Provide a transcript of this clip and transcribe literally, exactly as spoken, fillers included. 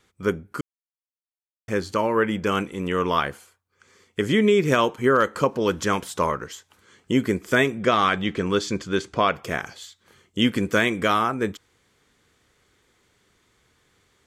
the good has already done in your life. If you need help, here are a couple of jump starters. You can thank God you can listen to this podcast. You can thank God that